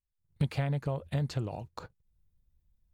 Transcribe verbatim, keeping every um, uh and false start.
mechanical interlock.